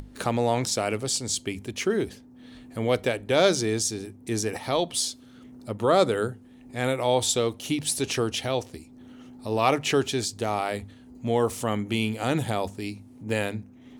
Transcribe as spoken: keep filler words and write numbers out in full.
come alongside of us and speak the truth. And what that does is, is, is it helps a brother, and it also keeps the church healthy. A lot of churches die more from being unhealthy than